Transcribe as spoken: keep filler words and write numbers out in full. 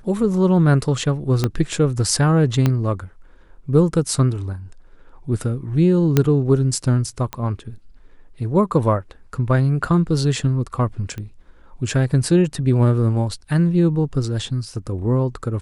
Over the little mantel shelf was a picture of the Sarah Jane lugger, built at Sunderland, with a real little wooden stern stuck onto it. A work of art, combining composition with carpentry, which I consider to be one of the most enviable possessions that the world could afford.